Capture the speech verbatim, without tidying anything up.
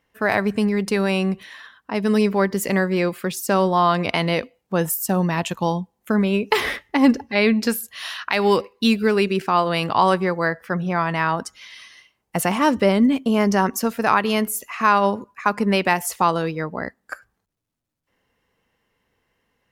for everything you're doing. I've been looking forward to this interview for so long, and it was so magical for me. And I just, I will eagerly be following all of your work from here on out, as I have been. And um, so for the audience, how how can they best follow your work?